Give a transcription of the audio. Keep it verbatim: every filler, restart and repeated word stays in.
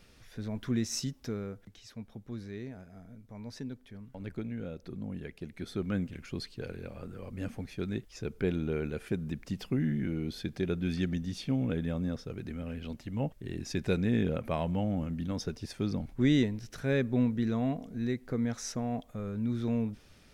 faisant tous les sites euh, qui sont proposés euh, pendant ces nocturnes. On a connu à Thonon il y a quelques semaines quelque chose qui a l'air d'avoir bien fonctionné, qui s'appelle la fête des petites rues. Euh, c'était la deuxième édition, l'année dernière ça avait démarré gentiment, et cette année apparemment un bilan satisfaisant. Oui, un très bon bilan. Les commerçants euh, nous ont